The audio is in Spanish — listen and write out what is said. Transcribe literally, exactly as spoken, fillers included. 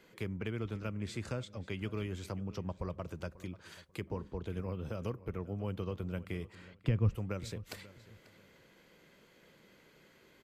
que en breve lo tendrán mis hijas, aunque yo creo que ellos están mucho más por la parte táctil que por, por tener un ordenador, pero en algún momento dado tendrán que, que acostumbrarse.